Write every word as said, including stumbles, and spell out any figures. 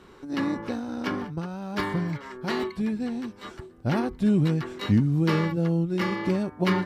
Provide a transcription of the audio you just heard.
My friend, I do it, I do it. You will only get one